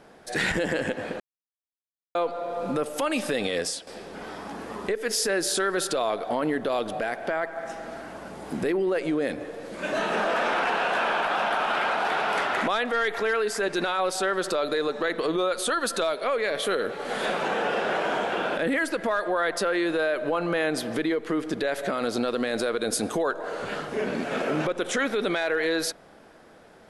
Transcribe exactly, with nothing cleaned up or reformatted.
Well, the funny thing is, if it says service dog on your dog's backpack, they will let you in. Mine very clearly said denial of service dog. They looked right, oh, service dog, oh yeah, sure. And here's the part where I tell you that one man's video proof to DEF CON is another man's evidence in court. But the truth of the matter is,